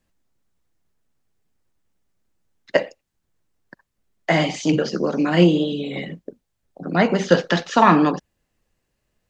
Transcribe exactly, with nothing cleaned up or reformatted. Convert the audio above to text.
Eh, eh, sì, lo seguo ormai, ormai questo è il terzo anno